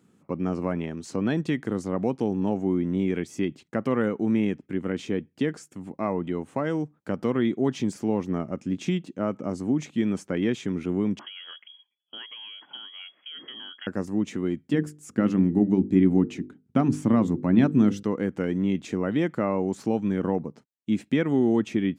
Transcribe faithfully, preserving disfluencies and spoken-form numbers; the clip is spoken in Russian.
под названием Sonantic разработал новую нейросеть, которая умеет превращать текст в аудиофайл, который очень сложно отличить от озвучки настоящим живым человеком. Как озвучивает текст, скажем, Google переводчик. Там сразу понятно, что это не человек, а условный робот. И в первую очередь